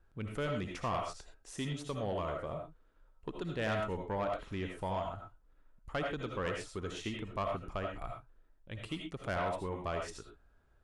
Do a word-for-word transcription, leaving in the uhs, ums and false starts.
When firmly trussed, singe them all over, put them down to a bright clear fire, paper the breasts with a sheet of buttered paper, and keep the fowls well basted.